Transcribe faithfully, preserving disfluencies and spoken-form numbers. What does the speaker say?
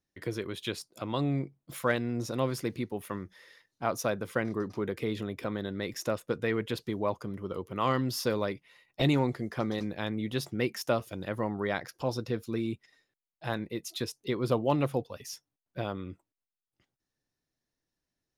because it was just among friends, and obviously people from outside the friend group would occasionally come in and make stuff, but they would just be welcomed with open arms. So like anyone can come in and you just make stuff and everyone reacts positively, and it's just it was a wonderful place. Um